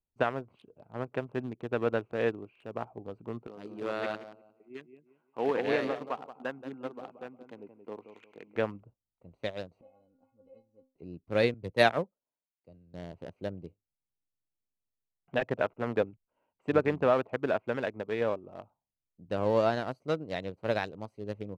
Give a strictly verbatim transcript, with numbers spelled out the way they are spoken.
ده عمل عمل كام فيلم كده، بدل فؤاد والشبح ومسجون ترانزيت والنجم أيوه. السرية. هو هي هو الأربع أفلام دي الأربع أفلام دي كانت طرش، كانت جامدة. كان فعلًا، فعلًا أحمد عز الprime بتاعه كان في الأفلام دي. لأ كانت أفلام جامدة. سيبك أنت إمم. بقى بتحب الأفلام الأجنبية والّا؟ ده هو أنا أصلًا يعني باتفرّج على المصري ده فين